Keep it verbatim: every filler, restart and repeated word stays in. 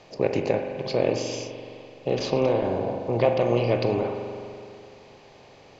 su gatita. O sea, es, es una gata muy gatuna.